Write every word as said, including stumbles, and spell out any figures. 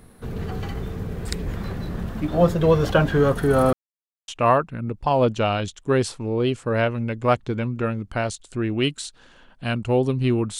Die große Dosis dann für, für Start and apologized gracefully for having neglected him during the past three weeks and told him he would